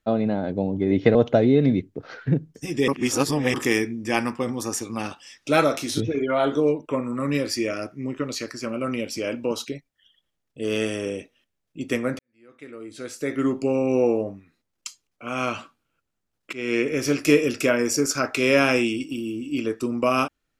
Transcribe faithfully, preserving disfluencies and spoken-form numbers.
No, ni nada, como que dijeron, "Oh, está bien y listo". Y de ahí asumir que ya no podemos hacer nada. Claro, aquí Sí. sucedió algo con una universidad muy conocida que se llama la Universidad del Bosque, eh, y tengo entendido que lo hizo este grupo, ah, que es el que, el que a veces hackea y, y- y le tumba